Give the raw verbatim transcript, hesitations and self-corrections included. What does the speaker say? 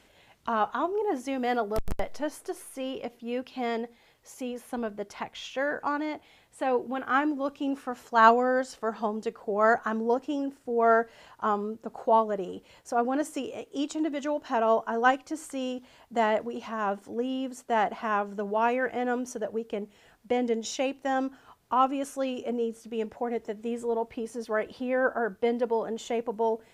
Uh, I'm going to zoom in a little bit just to see if you can see some of the texture on it. So when I'm looking for flowers for home decor, I'm looking for um, the quality. So I want to see each individual petal. I like to see that we have leaves that have the wire in them so that we can bend and shape them. Obviously, it needs to be important that these little pieces right here are bendable and shapeable